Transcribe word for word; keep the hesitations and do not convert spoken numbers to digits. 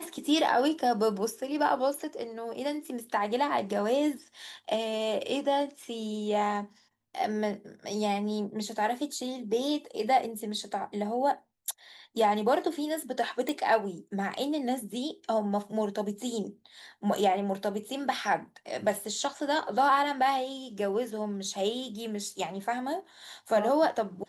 كتير قوي كانت بتبص لي بقى بصت انه ايه ده انتي مستعجله على الجواز، آه ايه ده انتي آه م- يعني مش هتعرفي تشيلي البيت، ايه ده انتي مش هتع... اللي هو يعني برضو في ناس بتحبطك قوي، مع ان الناس دي هم مرتبطين، م- يعني مرتبطين بحد، بس الشخص ده الله اعلم بقى هيجي يتجوزهم مش هيجي، مش يعني فاهمه. فاللي اه هو طب